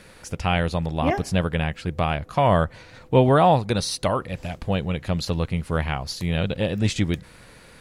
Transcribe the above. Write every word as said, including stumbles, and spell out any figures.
the tires on the lot, yeah. but's never going to actually buy a car. Well, we're all going to start at that point when it comes to looking for a house. You know, at least you would